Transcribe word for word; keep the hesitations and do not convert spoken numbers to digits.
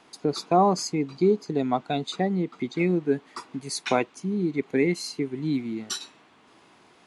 что стал свидетелем окончания периода деспотии и репрессий в Ливии.